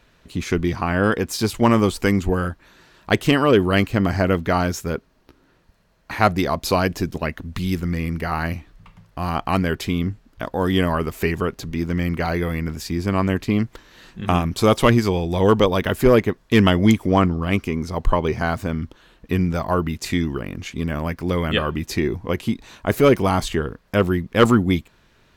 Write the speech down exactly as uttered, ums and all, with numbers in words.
he should be higher. It's just one of those things where I can't really rank him ahead of guys that have the upside to like be the main guy uh, on their team, or, you know, are the favorite to be the main guy going into the season on their team. Mm-hmm. Um, so that's why he's a little lower, but like, I feel like in my week one rankings, I'll probably have him in the R B two range, you know, like low end yep. R B two. Like he, I feel like last year, every, every week